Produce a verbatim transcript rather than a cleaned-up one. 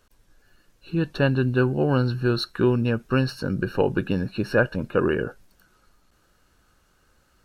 He attended the Warrensville School near Princeton before beginning his acting career.